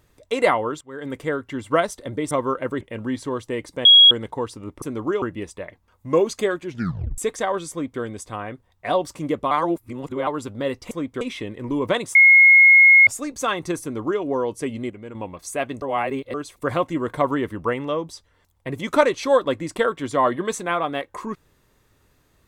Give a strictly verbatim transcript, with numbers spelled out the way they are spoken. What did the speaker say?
Eight hours, wherein the characters rest and base cover every and resource they expend during the course of the, in the real previous day. Most characters do six hours of sleep during this time. Elves can get by with two hours of meditation in lieu of any sleep. Sleep scientists in the real world say you need a minimum of seven hours for healthy recovery of your brain lobes. And if you cut it short like these characters are, you're missing out on that crucial